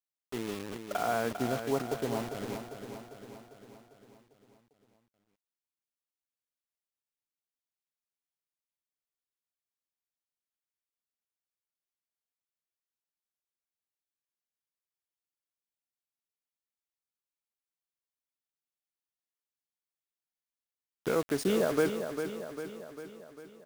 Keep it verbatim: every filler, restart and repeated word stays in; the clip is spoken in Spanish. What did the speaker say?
Eh, ¿Llegas a jugar Pokémon también? Creo que sí, a ver, a ver, a ver, a ver, a ver.